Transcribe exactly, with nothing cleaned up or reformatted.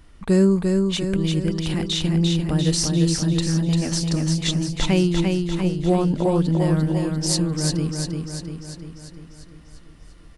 Go, go, she bleated, catching me by the sleeve and turning astonishingly pale for one ordinary so ruddy.